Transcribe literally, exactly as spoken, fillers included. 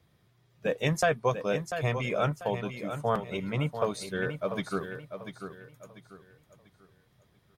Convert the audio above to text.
The inside booklet inside can booklet be unfolded can be to form a mini poster of the group.